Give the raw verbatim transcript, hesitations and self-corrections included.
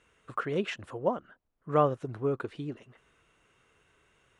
of creation for one, rather than the work of healing.